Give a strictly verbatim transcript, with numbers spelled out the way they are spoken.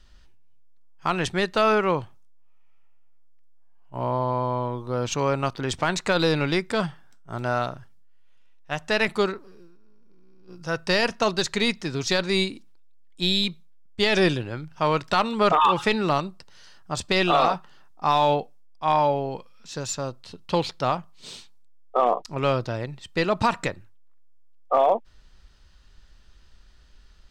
hann er smitaður og og svo er náttúrulega spænska liðinu líka, þannig að þetta er einhver þetta er dálítið skrítið. Þú sérði í, í B-riðlinum, þá er Danmörk ah. og Finnland að spila ah. á á sérstætt tólfta ah. á laugardaginn, spila á Parken ah.